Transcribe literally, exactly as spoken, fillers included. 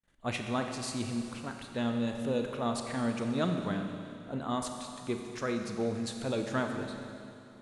I should like to see him clapped down in a third-class carriage on the Underground and asked to give the trades of all his fellow travellers.